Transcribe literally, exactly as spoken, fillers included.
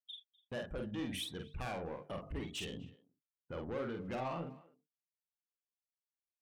that produce the power of preaching the Word of God